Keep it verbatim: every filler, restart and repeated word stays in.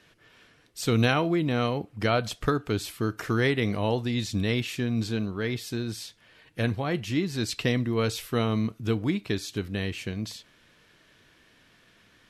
So now we know God's purpose for creating all these nations and races, and why Jesus came to us from the weakest of nations.